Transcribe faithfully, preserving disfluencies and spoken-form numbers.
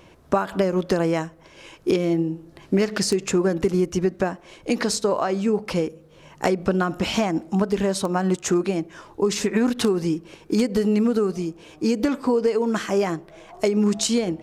baaq dheer u diraya in meel ka soo joogan daliya dibadba inkastoo ay U K ay banaan bixeen ummadii reer Soomaaliya joogeen oo shucuurtoodii iyo dadnimadoodii iyo dalkooda ay u naxayaan ay muujiyeen